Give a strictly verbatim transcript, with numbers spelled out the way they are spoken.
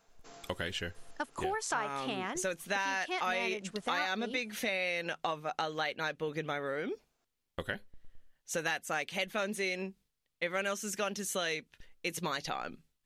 Okay, sure. Of course yeah. I can. Um, so it's that. I, I am me. a big fan of a late night book in my room. Okay. So that's like headphones in, everyone else has gone to sleep, it's my time.